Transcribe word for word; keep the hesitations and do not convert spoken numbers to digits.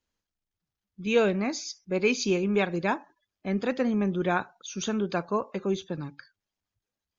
Dioenez, bereizi egin behar dira entretenimendura zuzendutako ekoizpenak.